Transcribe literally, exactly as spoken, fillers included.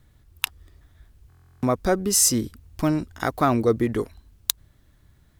Mapa bi si pon akɔangua bi do.